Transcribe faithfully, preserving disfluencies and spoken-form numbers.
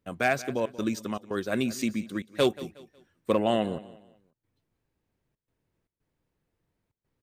Now, basketball is the least of my worries. I need C P three healthy for the long run.